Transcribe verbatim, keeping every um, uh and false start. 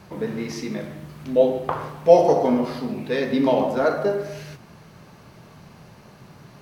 bellissime, mo- poco conosciute, di Mozart,